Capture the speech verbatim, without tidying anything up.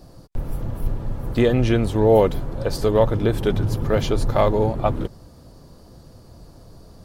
The engines roared as the rocket lifted its precious cargo up.